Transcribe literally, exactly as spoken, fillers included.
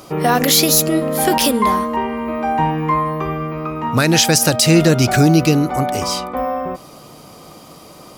Hörgeschichten für Kinder. Meine Schwester Tilda, die Königin und ich.